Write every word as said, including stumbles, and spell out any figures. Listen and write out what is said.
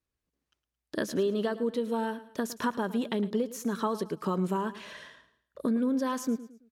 Das weniger Gute war, dass Papa wie ein Blitz nach Hause gekommen war, und nun saßen